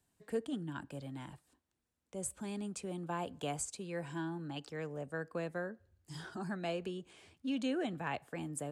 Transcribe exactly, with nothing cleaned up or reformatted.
Cooking not good enough? Does planning to invite guests to your home make your liver quiver? Or maybe you do invite friends over